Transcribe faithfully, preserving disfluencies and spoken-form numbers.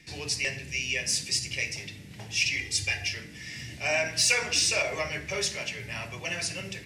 Towards the end of the uh, sophisticated student spectrum. Um, so much so, I'm a postgraduate now, but when I was an undergraduate,